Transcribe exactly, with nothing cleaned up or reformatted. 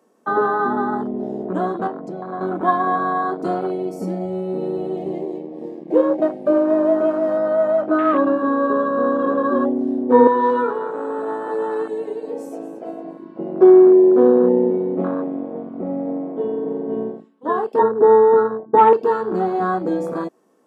No matter what they say, you never always. Why can't they, why can't they understand?